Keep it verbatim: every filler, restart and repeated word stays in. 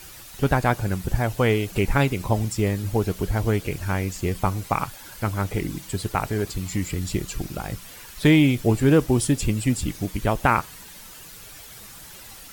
就大家可能不太会给他一点空间，或者不太会给他一些方法让他可以就是把这个情绪宣泄出来。所以我觉得不是情绪起伏比较大，